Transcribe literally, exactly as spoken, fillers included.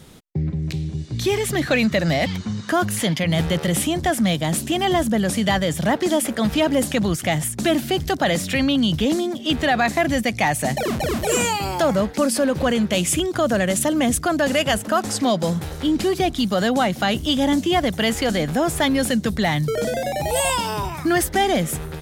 ¿Quieres mejor internet? Cox Internet de trescientos megas tiene las velocidades rápidas y confiables que buscas. Perfecto para streaming y gaming y trabajar desde casa. Todo por solo cuarenta y cinco dólares al mes cuando agregas Cox Mobile. Incluye equipo de Wi-Fi y garantía de precio de dos años en tu plan. No esperes.